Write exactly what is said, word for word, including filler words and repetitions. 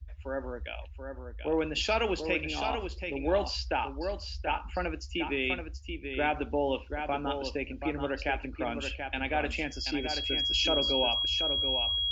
forever ago, forever ago, where when the shuttle was taking the shuttle off, was taking the world off, stopped, the world stopped in front of its T V, in front of its T V, grabbed a bowl of, if I'm not mistaken, peanut butter Captain Crunch, and I got a chance to see the shuttle go up, the shuttle go up.